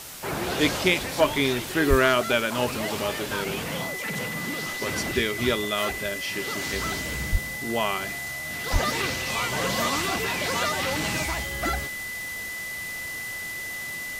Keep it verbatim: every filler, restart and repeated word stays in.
They can't fucking figure out that an ultimate was about to hit him. But still, he allowed that shit to hit him. Why?